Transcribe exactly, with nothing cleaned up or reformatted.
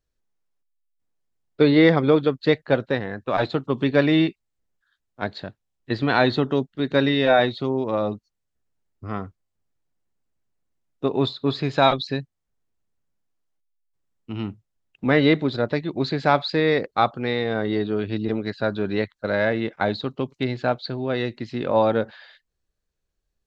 तो ये हम लोग जब चेक करते हैं तो आइसोटोपिकली, अच्छा, इसमें आइसोटोपिकली या आइसो, हाँ, तो उस उस हिसाब से, हम्म, मैं यही पूछ रहा था कि उस हिसाब से आपने अ, ये जो हीलियम के साथ जो रिएक्ट कराया, ये आइसोटोप के हिसाब से हुआ या किसी और?